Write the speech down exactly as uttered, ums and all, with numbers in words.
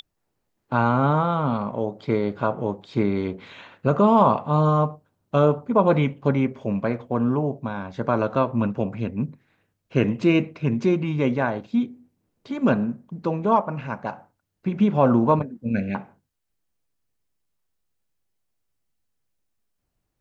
อ่าโอเคครับโอเคแล้วก็เออเออพี่ปอพอดีพอดีผมไปค้นรูปมาใช่ป่ะแล้วก็เหมือนผมเห็นเห็นเจเห็นเจดีย์ใหญ่ๆที่ที่เหมือนตรงยอดมันหักอ่ะพี่พี่พอรู้ว่ามันอยู่ตรงไหนอ่ะ